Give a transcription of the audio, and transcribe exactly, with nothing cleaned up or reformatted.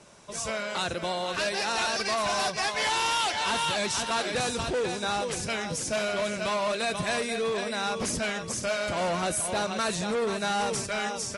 ارباب ارباب از عشق دل خونم دنبال پیرونم تا هستم مجنونم